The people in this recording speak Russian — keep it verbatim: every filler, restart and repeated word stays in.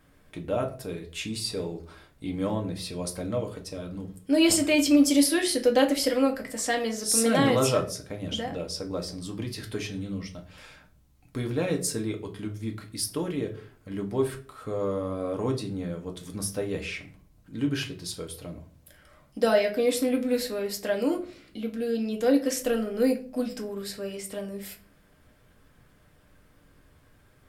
дат, чисел, имен и всего остального, хотя, ну... Ну, если ты этим интересуешься, то даты все равно как-то сами запоминаются. Сами ложатся, конечно, да? Да, согласен. Зубрить их точно не нужно. Появляется ли от любви к истории любовь к родине вот в настоящем? Любишь ли ты свою страну? Да, я, конечно, люблю свою страну. Люблю не только страну, но и культуру своей страны.